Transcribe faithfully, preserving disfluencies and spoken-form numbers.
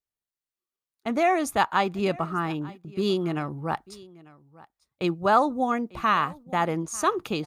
And there is the idea behind being in a rut, a well worn path that in some cases